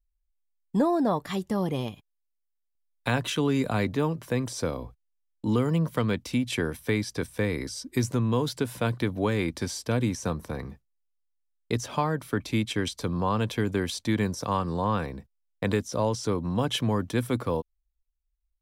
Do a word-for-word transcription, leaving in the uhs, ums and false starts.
脳の回答例 Actually, I don't think so. Learning from a teacher face-to-face is the most effective way to study something. It's hard for teachers to monitor their students online, and it's also much more difficult